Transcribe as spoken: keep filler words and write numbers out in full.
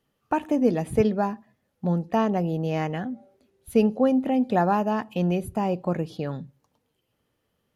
Parte de la selva montana guineana se encuentra enclavada en esta ecorregión.